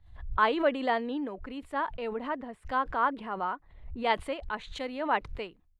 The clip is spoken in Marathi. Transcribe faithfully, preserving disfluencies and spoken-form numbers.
आईवडिलांनी नोकरीचा एवढा धसका का घ्यावा, याचे आश्चर्य वाटते.